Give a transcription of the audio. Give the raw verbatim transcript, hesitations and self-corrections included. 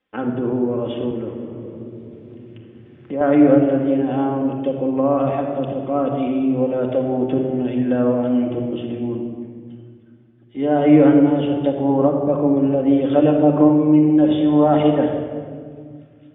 عبده ورسوله. يا أيها الذين آمنوا اتقوا الله حق تقاته ولا تموتن إلا وأنتم مسلمون. يا أيها الناس اتقوا ربكم الذي خلقكم من نفس واحدة